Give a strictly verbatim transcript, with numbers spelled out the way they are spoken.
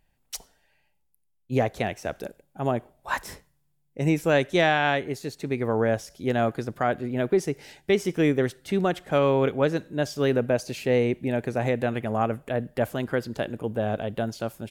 yeah, I can't accept it. I'm like, what? And he's like, yeah, it's just too big of a risk, you know, because the project, you know, basically, basically there was too much code. It wasn't necessarily the best of shape, you know, because I had done like a lot of, I definitely incurred some technical debt. I'd done stuff from the